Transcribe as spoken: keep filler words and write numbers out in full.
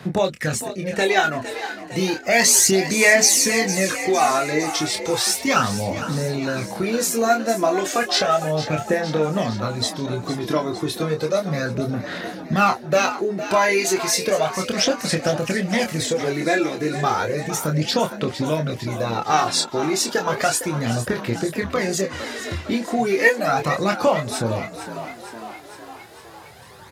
un podcast in italiano di S B S nel quale ci spostiamo nel Queensland, ma lo facciamo partendo non dagli studi in cui mi trovo in questo momento, da Melbourne, ma da un paese che si trova a quattrocentosettantatré metri sopra il livello del mare, dista diciotto chilometri da Ascoli. Si chiama Castignano. Perché? Perché è il paese in cui è nata la console